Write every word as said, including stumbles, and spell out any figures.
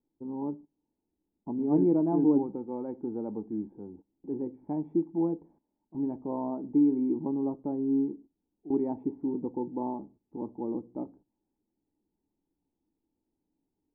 ami annyira nem volt... voltak a legközelebb a tűzhöz. Ez egy fensík volt, aminek a déli vonulatai óriási szurdokokba torkollottak.